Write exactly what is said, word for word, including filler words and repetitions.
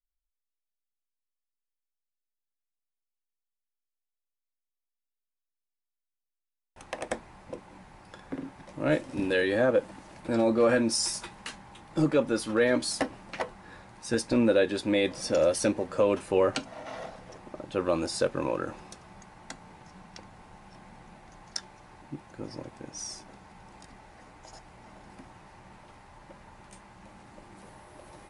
Alright, and there you have it. Then I'll go ahead and s hook up this ramps system that I just made uh, simple code for uh, to run this stepper motor. It goes like this.